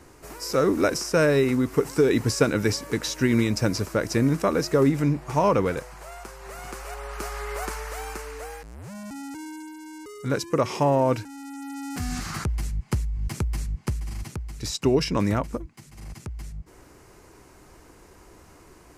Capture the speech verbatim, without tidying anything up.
So let's say we put thirty percent of this extremely intense effect in. In fact, let's go even harder with it. Let's put a hard distortion on the output.